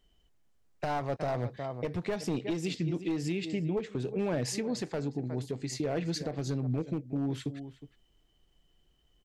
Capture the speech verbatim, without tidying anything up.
Tava, tava, tava. É porque assim, é porque, existe, existe, existe, existe duas coisas. Um é, se você faz o concurso de oficiais, você está fazendo um bom concurso.